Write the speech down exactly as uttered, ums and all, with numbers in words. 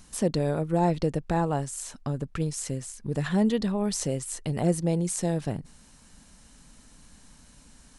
ambassador arrived at the palace of the princess with a hundred horses and as many servants.